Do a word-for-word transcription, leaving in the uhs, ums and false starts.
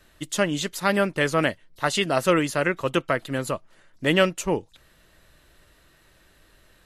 이천이십사 년 대선에 다시 나설 의사를 거듭 밝히면서 내년 초